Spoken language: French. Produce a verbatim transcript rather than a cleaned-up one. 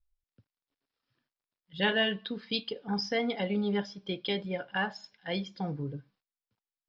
Jalal Toufik enseigne à l'université Kadir Has à Istanbul.